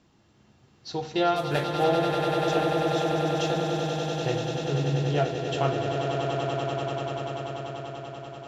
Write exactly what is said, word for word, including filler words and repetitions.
Sophia Blackmore Chen, Chen, yeah, Chuan.